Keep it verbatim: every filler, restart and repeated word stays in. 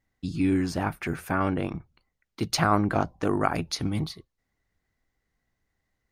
Years after founding, the town got the right to mint it.